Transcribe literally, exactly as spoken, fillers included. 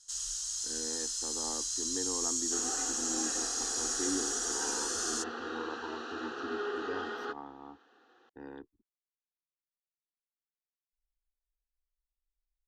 è stata più o meno l'ambito di studi che ho fatto anche io, perché ho studiato la facoltà di giurisprudenza. eh,